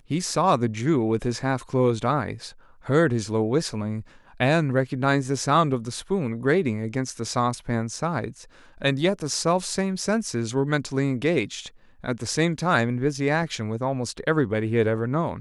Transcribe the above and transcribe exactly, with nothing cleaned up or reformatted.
He saw the Jew with his half-closed eyes, heard his low whistling, and recognized the sound of the spoon grating against the saucepan's sides, and yet the self-same senses were mentally engaged, at the same time in busy action with almost everybody he had ever known.